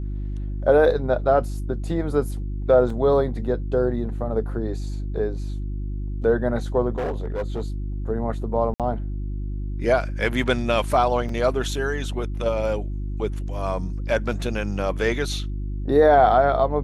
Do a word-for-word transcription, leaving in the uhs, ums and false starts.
And that, that's the teams that's that is willing to get dirty in front of the crease is they're going to score the goals. Like, that's just pretty much the bottom line. Yeah. Have you been uh, following the other series with uh, with um, Edmonton and uh, Vegas? Yeah, I, I'm a